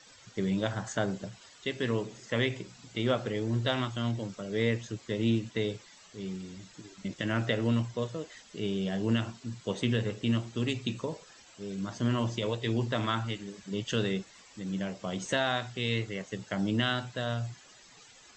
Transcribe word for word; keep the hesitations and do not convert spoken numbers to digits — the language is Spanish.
te vengas a Salta. Che, pero sabes que te iba a preguntar más o menos como para ver, sugerirte, eh, mencionarte algunas cosas, eh, algunos posibles destinos turísticos, eh, más o menos si a vos te gusta más el, el hecho de, de mirar paisajes, de hacer caminatas.